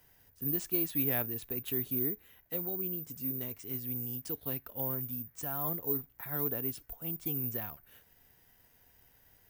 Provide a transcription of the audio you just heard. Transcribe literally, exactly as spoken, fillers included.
So in this case, we have this picture here, and what we need to do next is we need to click on the down or arrow that is pointing down.